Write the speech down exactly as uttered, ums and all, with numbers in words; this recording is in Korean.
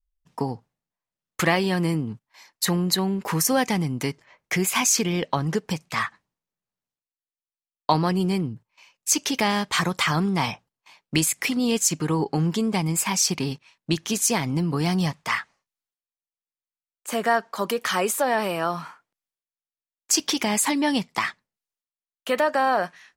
고 브라이언은 종종 고소하다는 듯 그 사실을 언급했다. 어머니는 치키가 바로 다음 날 미스 퀸이의 집으로 옮긴다는 사실이 믿기지 않는 모양이었다. 제가 거기 가 있어야 해요. 치키가 설명했다. 게다가